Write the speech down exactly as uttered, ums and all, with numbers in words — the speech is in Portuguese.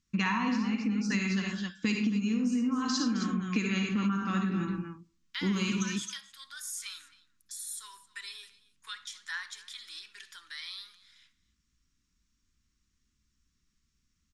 gás, né, que não seja fake news, e não acho não que ele é inflamatório não. É, o leite. Eu acho que é tudo assim, sobre quantidade e equilíbrio também.